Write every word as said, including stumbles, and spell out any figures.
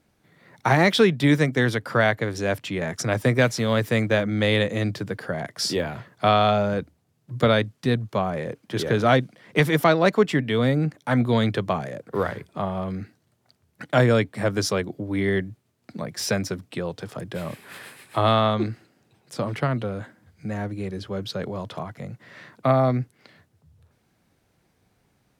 I actually do think there's a crack of his F G X, and I think that's the only thing that made it into the cracks. Yeah. Uh, but I did buy it just because yeah. I, if if I like what you're doing, I'm going to buy it. Right. Um, I like have this like weird like sense of guilt if I don't. Um, so I'm trying to navigate his website while talking. Um,